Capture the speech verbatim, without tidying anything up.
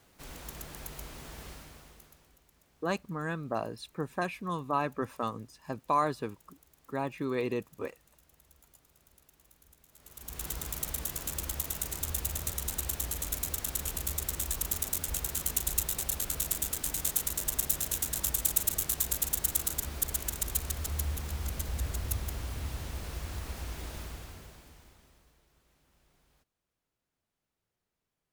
Like marimbas, professional vibraphones have bars of graduated width.